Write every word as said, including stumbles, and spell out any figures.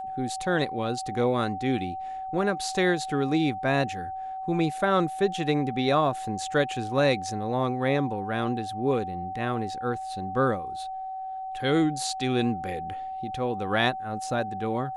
whose turn it was to go on duty, went upstairs to relieve Badger, whom he found fidgeting to be off and stretch his legs in a long ramble round his wood and down his earths and burrows. "Toad's still in bed," he told the rat outside the door.